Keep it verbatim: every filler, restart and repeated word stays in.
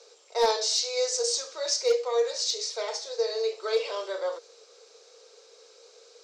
And she is a super escape artist. She's faster than any greyhound I've ever